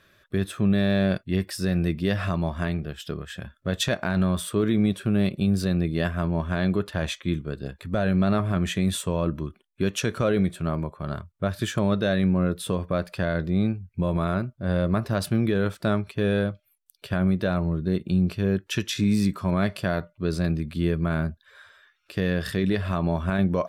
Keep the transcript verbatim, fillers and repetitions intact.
بتونه یک زندگی هماهنگ داشته باشه و چه عناصری میتونه این زندگی هماهنگ رو تشکیل بده، که برای منم همیشه این سوال بود، یا چه کاری میتونم بکنم. وقتی شما در این مورد صحبت کردین با من، من تصمیم گرفتم که کمی در مورد این که چه چیزی کمک کرد به زندگی من که خیلی هماهنگ با